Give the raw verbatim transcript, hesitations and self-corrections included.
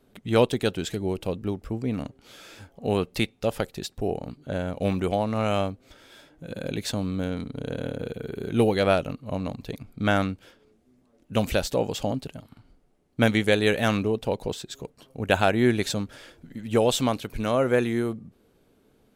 Jag tycker att du ska gå och ta ett blodprov innan och titta faktiskt på eh, om du har några eh, liksom eh, låga värden av någonting. Men de flesta av oss har inte det. Men vi väljer ändå att ta kosttillskott. Och det här är ju liksom, jag som entreprenör väljer ju